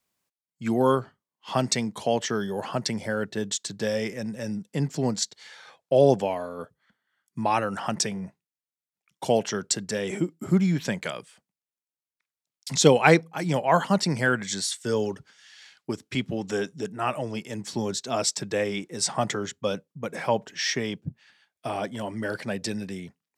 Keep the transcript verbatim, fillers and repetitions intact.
your hunting culture, your hunting heritage today, and, and influenced all of our modern hunting culture today, who, who do you think of? So I, I, you know, our hunting heritage is filled with people that, that not only influenced us today as hunters, but, but helped shape, uh, you know, American identity